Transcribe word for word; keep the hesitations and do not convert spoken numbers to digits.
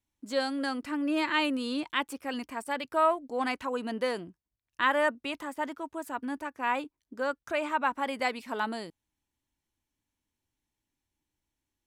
जों नोंथांनि आयनि आथिखालनि थासारिखौ गनायथावै मोनदों आरो बे थासारिखौ फोसाबनो थाखाय गोख्रै हाबाफारि दाबि खालामो।